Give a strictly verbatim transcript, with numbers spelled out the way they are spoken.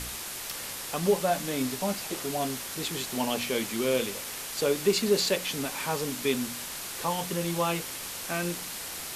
And what that means, if I take the one, this was just the one I showed you earlier, so this is a section that hasn't been carved in any way, and